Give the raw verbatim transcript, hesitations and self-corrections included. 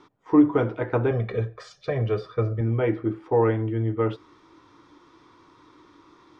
Frequent academic exchanges have been made with foreign universities.